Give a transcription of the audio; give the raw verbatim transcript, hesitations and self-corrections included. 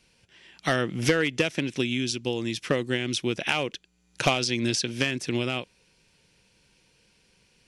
are very definitely usable in these programs without causing this event and without